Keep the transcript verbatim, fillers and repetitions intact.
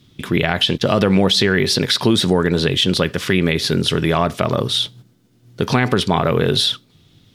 reaction to other more serious and exclusive organizations like the Freemasons or the Odd Fellows. The Clampers' motto is,